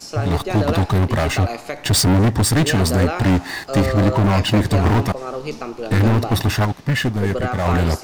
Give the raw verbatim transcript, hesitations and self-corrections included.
Lahko bo tukaj vprašal, če se mi ni posrečilo zdaj pri teh velikonočnih dobrotah. Ena od poslušalk piše, da je pripravljala